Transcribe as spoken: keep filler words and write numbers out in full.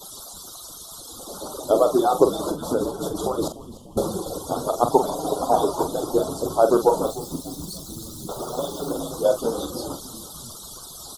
How about the Aquaman in twenty twenty? Aquaman has been made, yes, high performance. Yes, it is.